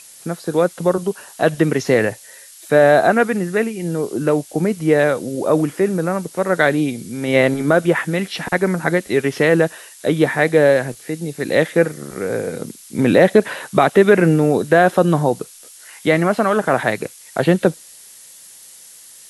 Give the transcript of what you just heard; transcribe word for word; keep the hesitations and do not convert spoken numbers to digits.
في نفس الوقت برضه قدّم رسالة. فأنا بالنسبة لي إنه لو كوميديا و أو الفيلم اللي أنا باتفرّج عليه م يعني ما بيحملش حاجة من الحاجات الرسالة، أي حاجة هتفيدني في الآخر آه، من الآخر، باعتبر إنه ده فَن هابط. يعني مثلًا أقول لك على حاجة، عشان أنت